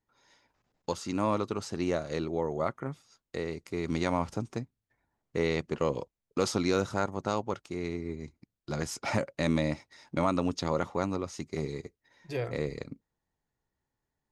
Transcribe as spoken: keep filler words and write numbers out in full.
O si no, el otro sería el World of Warcraft, eh, que me llama bastante. Eh, pero lo he solido dejar botado porque la vez eh, me, me mando muchas horas jugándolo, así que Ya. eh,